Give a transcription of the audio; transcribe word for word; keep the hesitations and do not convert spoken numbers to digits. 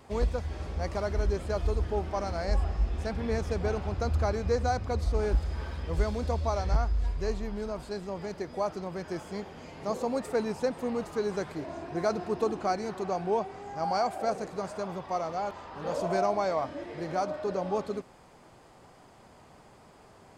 Muitas, né, quero agradecer a todo o povo paranaense, sempre me receberam com tanto carinho desde a época do Soweto. Eu venho muito ao Paraná desde mil novecentos e noventa e quatro, noventa e cinco, então sou muito feliz, sempre fui muito feliz aqui. Obrigado por todo o carinho, todo o amor, é a maior festa que nós temos no Paraná, o nosso verão maior. Obrigado por todo o amor, todo